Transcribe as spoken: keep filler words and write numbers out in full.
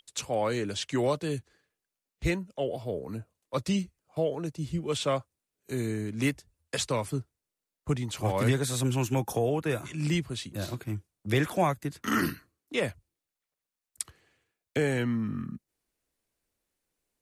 trøje eller skjorte hen over hårene. Og de hårene, de hiver så øh, lidt af stoffet på din trøje. Oh, det virker så som sådan små kroge der. Lige præcis. Ja, okay. Velcro-agtigt. Ja. Øhm,